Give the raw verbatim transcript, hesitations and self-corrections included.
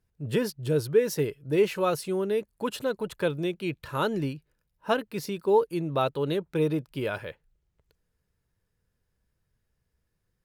जिस जज़्बे से देशवासियों ने कुछ न कुछ करने की ठान ली, हर किसी को इन बातों ने प्रेरित किया है।